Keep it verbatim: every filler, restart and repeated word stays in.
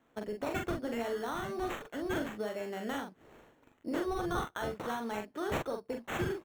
அது தொடக்கக்கூடிய longest English word என்னன்னா நிமோனா அல்ட்ராமைக்ரோஸ்கோபிக்